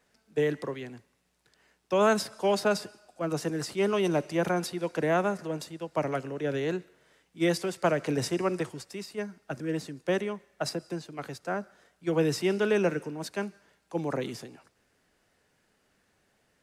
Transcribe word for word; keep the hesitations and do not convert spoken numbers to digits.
de Él provienen. Todas cosas, cuando en el cielo y en la tierra han sido creadas, lo han sido para la gloria de Él. Y esto es para que le sirvan de justicia, admiren su imperio, acepten su majestad y obedeciéndole le reconozcan como Rey y Señor.